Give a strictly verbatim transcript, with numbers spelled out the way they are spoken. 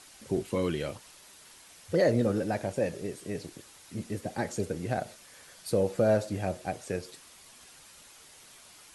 portfolio. Yeah, you know, like I said, it's it's it's the access that you have. So first you have access to